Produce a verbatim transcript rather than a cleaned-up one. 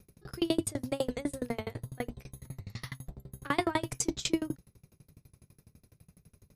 a creative name, isn't it? Like, I like to chew